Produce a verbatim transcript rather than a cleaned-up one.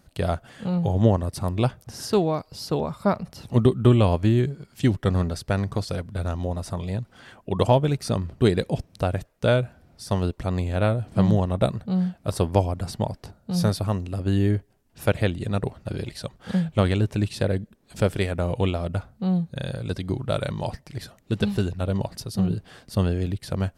mm. och månadshandla. Så, så skönt. Och då, då la vi ju fjortonhundra spänn kostar den här månadshandlingen. Och då har vi liksom, då är det åtta rätter som vi planerar för mm. månaden. Mm. Alltså vardagsmat. Mm. Sen så handlar vi ju för helgerna då, när vi liksom mm. lagar lite lyxigare för fredag och lördag. Mm. Eh, lite godare mat liksom. Lite mm. finare mat så, som, mm. vi, som vi vill lyxa med.